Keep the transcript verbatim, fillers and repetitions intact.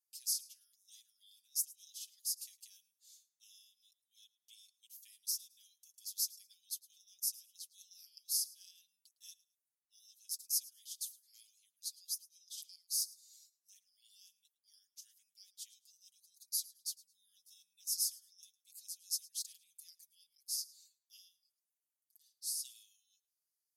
Kissinger later on, as the oil shocks kick in, um, would be would famously note that this was something that was well outside of his wheelhouse, and in all of his considerations for how he resolves the oil shocks later on are driven by geopolitical concerns more than necessarily because of his understanding of the economics. Um, so